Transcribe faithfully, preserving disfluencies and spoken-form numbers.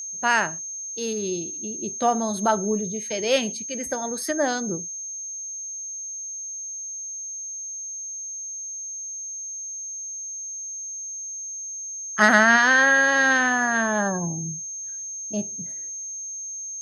pá, e, e, e tomam uns bagulhos diferentes que eles estão alucinando. Ah!